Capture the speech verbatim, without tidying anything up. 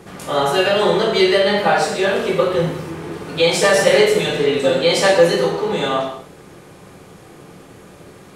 Ondan sonra ben onunla birilerine karşı diyorum ki bakın gençler seyretmiyor televizyon, gençler gazete okumuyor.